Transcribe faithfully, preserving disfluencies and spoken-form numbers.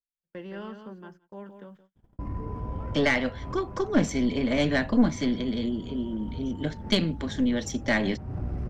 Periodos son más cortos. Claro. ¿Cómo, cómo es el, el, ahí va, cómo es el, el, el, el, el- los tempos universitarios?